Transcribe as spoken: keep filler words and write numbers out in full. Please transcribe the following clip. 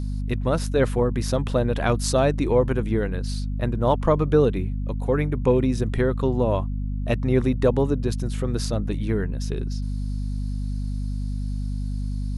It must therefore be some planet outside the orbit of Uranus, and in all probability, according to Bode's empirical law, at nearly double the distance from the Sun that Uranus is.